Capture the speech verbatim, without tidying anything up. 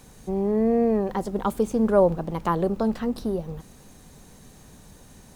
อืมอาจจะเป็นออฟฟิศซินโดรมกับเป็นอาการเริ่มต้นข้างเคียง